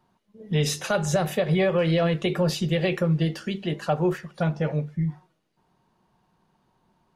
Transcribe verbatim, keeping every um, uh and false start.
Les strates inférieures ayant été considérées comme détruites, les travaux furent interrompus.